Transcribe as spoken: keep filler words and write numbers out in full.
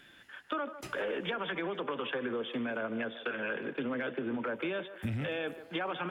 Τώρα, ε, διάβασα και εγώ το πρώτο σέλιδο σήμερα μιας, ε, της Μεγάλης Δημοκρατίας. Mm-hmm. Ε, διάβασα